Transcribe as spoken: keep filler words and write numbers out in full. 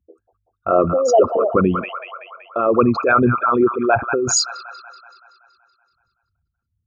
Um, stuff like when he uh, when he's down in the Valley of the Lepers.